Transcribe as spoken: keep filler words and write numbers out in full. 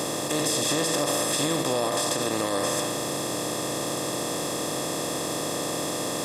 It's just a few blocks to the north.